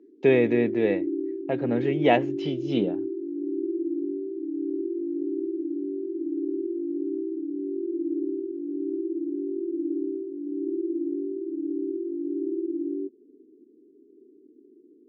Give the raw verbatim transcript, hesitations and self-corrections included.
对对对，它可能是 E S T G 啊。